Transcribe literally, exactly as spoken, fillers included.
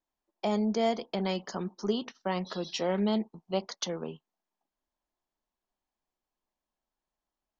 ended in a complete Franco-German victory.